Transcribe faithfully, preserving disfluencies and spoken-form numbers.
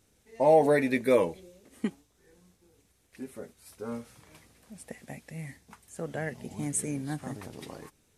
all ready to go. Different stuff. What's that back there? So dark you can't see nothing.